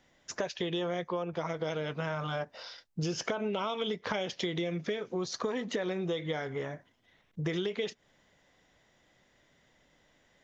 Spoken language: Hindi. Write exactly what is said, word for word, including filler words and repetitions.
इसका स्टेडियम है, कौन कहाँ का रहने वाला है। जिसका नाम लिखा है स्टेडियम पे उसको ही चैलेंज दे के आ गया है। दिल्ली के